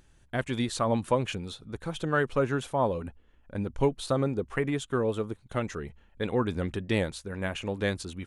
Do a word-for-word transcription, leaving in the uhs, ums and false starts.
After these solemn functions, the customary pleasures followed, and the Pope summoned the prettiest girls of the country and ordered them to dance their national dances before